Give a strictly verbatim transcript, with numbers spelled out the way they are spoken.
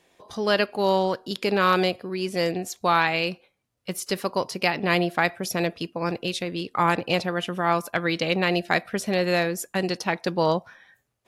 political, economic reasons why it's difficult to get ninety-five percent of people on H I V on antiretrovirals every day, ninety-five percent of those undetectable.